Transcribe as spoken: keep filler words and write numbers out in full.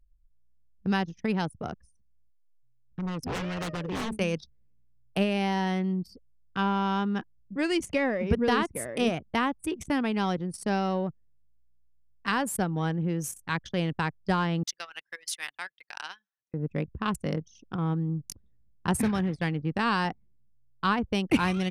the Magic Treehouse books. And there's one where they go to the Ice Age. And um, really scary. But really that's scary. it. That's the extent of my knowledge. And so, as someone who's actually, in fact, dying to go on a cruise to Antarctica through the Drake Passage, um, as someone who's trying to do that, I think I'm going to